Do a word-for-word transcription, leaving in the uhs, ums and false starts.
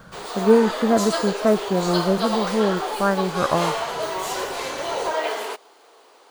Again, she had the sensation of invisible hands sliding her off.